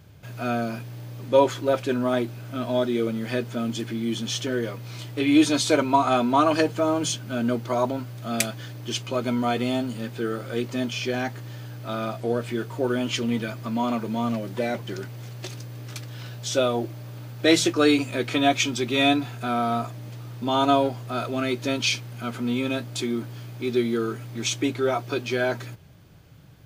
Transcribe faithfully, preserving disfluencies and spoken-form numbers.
uh, both left and right uh, audio in your headphones if you're using stereo. If you're using a set of mo uh, mono headphones, uh, no problem. Uh, just plug them right in. If they're an eighth inch jack, uh, or if you're a quarter inch, you'll need a, a mono to mono adapter. So basically, uh, connections again, uh, mono uh, one eighth inch uh, from the unit to either your your speaker output jack